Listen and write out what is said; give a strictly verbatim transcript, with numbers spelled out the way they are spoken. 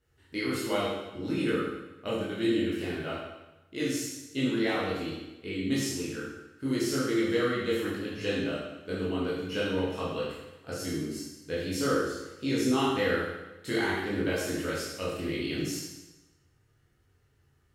The erstwhile leader of the Dominion of Canada is, in reality, a misleader who is serving a very different agenda than the one that the general public assumes that he serves. He is not there to act in the best interest of Canadians.